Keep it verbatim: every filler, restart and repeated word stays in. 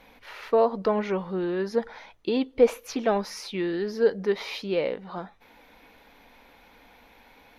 fort dangereuse et pestilentieuse de fièvre.